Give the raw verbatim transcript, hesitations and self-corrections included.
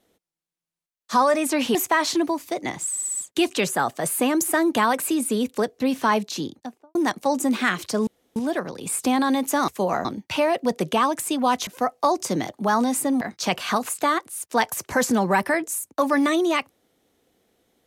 Holidays are here. Fashionable fitness. Gift yourself a Samsung Galaxy Z Flip three five G, a phone that folds in half to literally stand on its own. For pair it with the Galaxy Watch for ultimate wellness and check health stats, flex personal records, over ninety act.